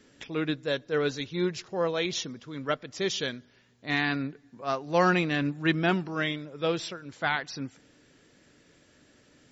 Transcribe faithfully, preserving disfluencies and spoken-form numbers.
concluded that there was a huge correlation between repetition and uh, learning and remembering those certain facts and